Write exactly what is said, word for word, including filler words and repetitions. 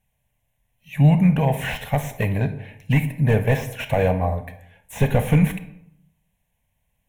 Judendorf-Straßengel liegt in der Weststeiermark, circa fünf